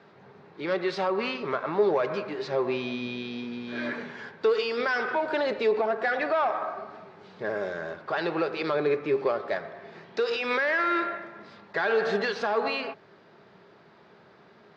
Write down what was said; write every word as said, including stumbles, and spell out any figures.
Imam sujud sahwi, makmum wajib sujud sahwi. Tu imam pun kena reti hukum hakam juga. Ha, kau anda pula tu imam kena reti hukum hakam. Tu imam kalau sujud sahwi